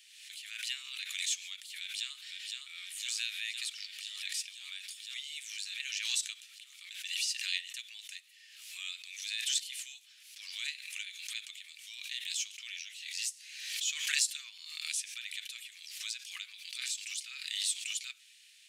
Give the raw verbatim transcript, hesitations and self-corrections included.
Qui va bien, la connexion web qui va bien, bien. Vous avez, qu'est-ce que j'oublie, l'accéléromètre, oui, vous avez le gyroscope qui vous permet de bénéficier de la réalité augmentée. Voilà, donc vous avez tout ce qu'il faut pour jouer, vous l'avez compris, à Pokémon Go, et bien sûr tous les jeux qui existent sur le Play Store. C'est pas les capteurs qui vont vous poser problème, au contraire, ils sont tous là, et ils sont tous là